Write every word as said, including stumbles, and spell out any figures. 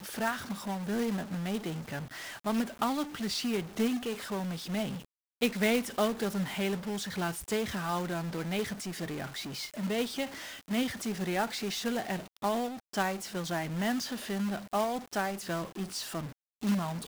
vraag me gewoon, wil je met me meedenken? Want met alle plezier denk ik gewoon met je mee. Ik weet ook dat een heleboel zich laten tegenhouden door negatieve reacties. En weet je, negatieve reacties zullen er altijd wel zijn. Mensen vinden altijd wel iets van iemand